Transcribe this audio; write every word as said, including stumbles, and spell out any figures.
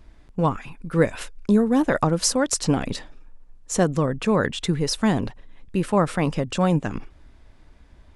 "Why, Griff, you're rather out of sorts tonight," said Lord George to his friend, before Frank had joined them.